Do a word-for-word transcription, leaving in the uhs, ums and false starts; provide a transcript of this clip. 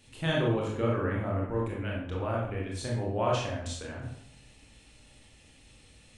Candle was guttering on a broken and dilapidated single wash hand stand.